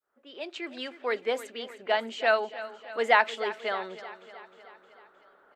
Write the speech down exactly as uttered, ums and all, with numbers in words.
The interview for this week's gun show was actually filmed